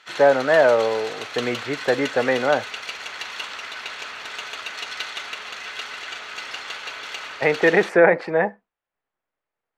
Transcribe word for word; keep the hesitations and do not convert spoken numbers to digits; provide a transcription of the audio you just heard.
Interno, né? Você medita ali também, não é? É interessante, né?